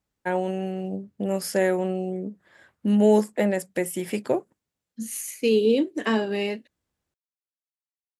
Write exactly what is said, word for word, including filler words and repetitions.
un, no sé, un mood en específico. Sí, a ver.